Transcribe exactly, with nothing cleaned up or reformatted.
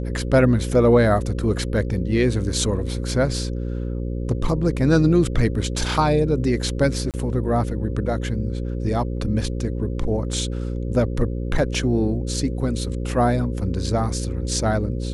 Experiments fell away after two expectant years of this sort of success. The public and then the newspapers, tired of the expensive photographic reproductions, the optimistic reports, the perpetual sequence of triumph and disaster and silence,